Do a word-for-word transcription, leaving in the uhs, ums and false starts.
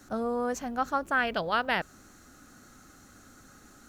เออฉันก็เข้าใจแต่ว่าแบบ